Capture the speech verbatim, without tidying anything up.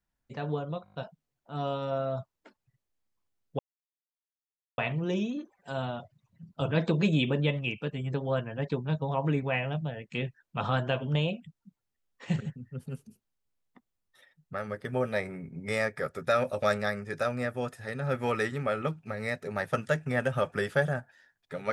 ta quên mất rồi. Ờ, Quản lý, ờ ờ, nói chung cái gì bên doanh nghiệp á tự nhiên tôi quên rồi, nói chung nó cũng không liên quan lắm mà kiểu mà hên ta cũng né. mà mà cái môn này nghe kiểu tụi tao ở ngoài ngành thì tao nghe vô thì thấy nó hơi vô lý, nhưng mà lúc mà nghe tụi mày phân tích nghe nó hợp lý phết ha. Kiểu